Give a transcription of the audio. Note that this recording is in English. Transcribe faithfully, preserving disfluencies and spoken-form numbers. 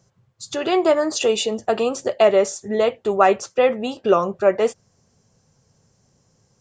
Student demonstrations against the arrests led to widespread week-long protests.